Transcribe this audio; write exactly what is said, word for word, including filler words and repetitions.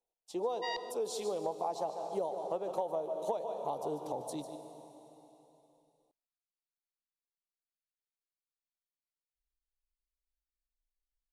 请问这个新闻有没有发酵？有，会被扣分？会。好，这是统计。